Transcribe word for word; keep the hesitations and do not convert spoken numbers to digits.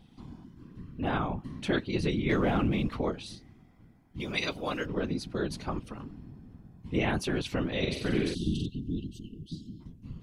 Now, turkey is a year-round main course. You may have wondered where these birds come from. The answer is from eggs produced in breeding farms.